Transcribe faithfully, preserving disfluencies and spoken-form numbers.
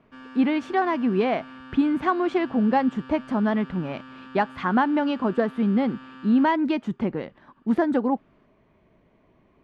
이를 실현하기 위해 빈 사무실 공간 주택 전환을 통해 약 사만 명이 거주할 수 있는 이만 개 주택을 우선적으로